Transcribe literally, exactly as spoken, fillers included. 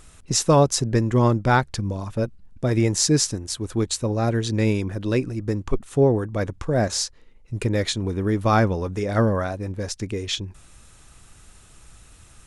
His thoughts had been drawn back to Moffat by the insistence with which the latter's name had lately been put forward by the press in connection with the revival of the Ararat investigation.